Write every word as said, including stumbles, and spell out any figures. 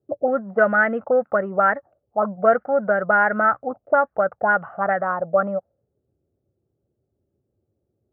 उस जमानीको परिवार अकबरको दरबारमा उच्च पदका भारादार बन्यो।